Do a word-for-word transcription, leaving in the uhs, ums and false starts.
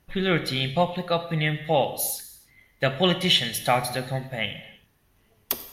Popularity in public opinion polls, the politician started a campaign.